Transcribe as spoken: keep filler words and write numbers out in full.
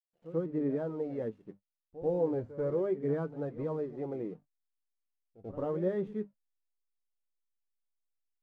что деревянный ящик, полный сырой грязно-белой земли. Управляющий